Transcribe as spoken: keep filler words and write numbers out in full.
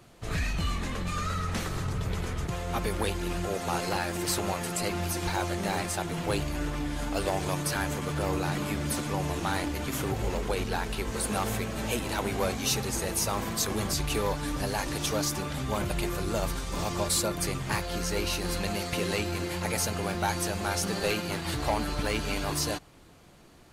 I've been waiting all my life for someone to take me to paradise. I've been waiting a long, long time for a girl like you to blow my mind. And you threw it all away like it was nothing. Hated how we were, you should have said something. So insecure, the lack of trusting. Weren't looking for love, but I got sucked in. Accusations, manipulating. I guess I'm going back to masturbating, contemplating on separate